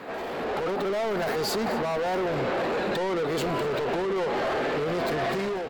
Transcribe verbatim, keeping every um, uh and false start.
Por otro lado, en la G E S I C va a haber un, todo lo que es un protocolo, un instructivo